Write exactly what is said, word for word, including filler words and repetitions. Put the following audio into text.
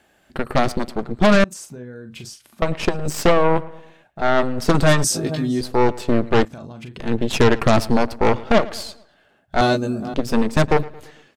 across multiple components. They're just functions. So um, sometimes it can be useful to break that logic and be shared across multiple hooks. Uh, and then it gives an example.